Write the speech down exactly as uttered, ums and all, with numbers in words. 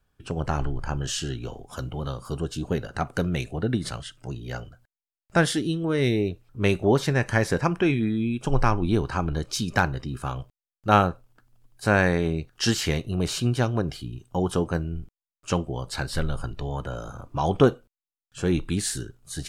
中国大陆他们是有很多的合作机会的，它跟美国的立场是不一样的。但是因为美国现在开始，他们对于中国大陆也有他们的忌惮的地方。那在之前因为新疆问题，欧洲跟中国产生了很多的矛盾，所以彼此之间